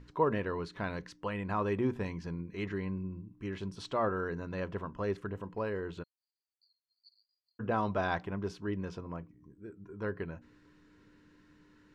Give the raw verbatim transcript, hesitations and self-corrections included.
The coordinator was kind of explaining how they do things, and Adrian Peterson's a starter, and then they have different plays for different players. And down back, and I'm just reading this, and I'm like, they're gonna